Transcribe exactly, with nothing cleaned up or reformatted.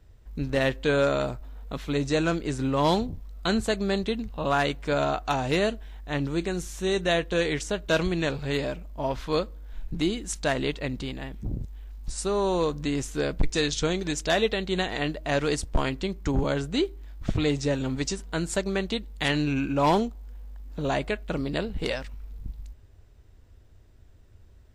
that uh, a flagellum is long, unsegmented like uh, a hair, and we can say that uh, it's a terminal hair of uh, the stylet antennae. So this uh, picture is showing the stylet antenna and arrow is pointing towards the flagellum, which is unsegmented and long like a terminal hair.